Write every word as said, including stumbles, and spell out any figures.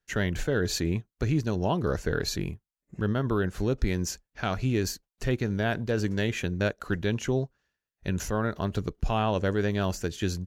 trained Pharisee, but he's no longer a Pharisee. Remember in Philippians how he has taken that designation, that credential, and thrown it onto the pile of everything else that's just